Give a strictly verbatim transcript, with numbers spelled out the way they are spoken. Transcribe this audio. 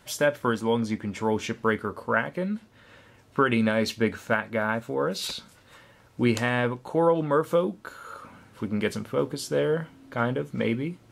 Step for as long as you control Shipbreaker Kraken. Pretty nice big fat guy for us. We have Coral Merfolk. If we can get some focus there. Kind of, maybe.